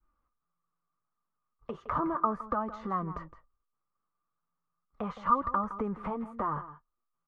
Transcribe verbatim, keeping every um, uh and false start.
Ich komme aus Deutschland. Er schaut aus dem Fenster.